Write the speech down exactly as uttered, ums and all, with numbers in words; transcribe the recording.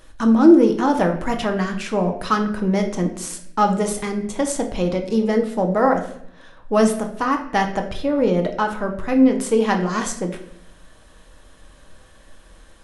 Among the other preternatural concomitants of this anticipated eventful birth was the fact that the period of her pregnancy had lasted